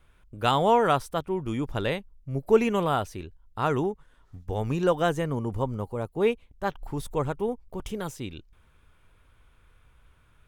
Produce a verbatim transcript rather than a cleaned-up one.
গাঁৱৰ ৰাস্তাটোৰ দুয়োফালে মুকলি নলা আছিল আৰু বমি লগা যেন অনুভৱ নকৰাকৈ তাত খোজ কঢ়াটো কঠিন আছিল।